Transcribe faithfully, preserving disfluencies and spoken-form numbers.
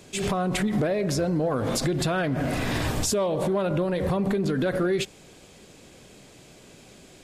pond treat bags, and more. It's a good time. So if you want to donate pumpkins or decorations,